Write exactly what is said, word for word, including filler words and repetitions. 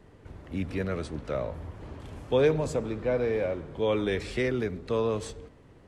y tiene resultado. Podemos aplicar eh, alcohol gel en todos